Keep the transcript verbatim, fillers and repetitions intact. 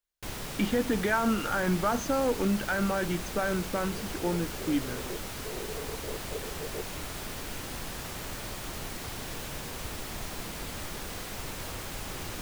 Ich hätte gern ein Wasser und einmal die zweiundzwanzig ohne Zwiebeln.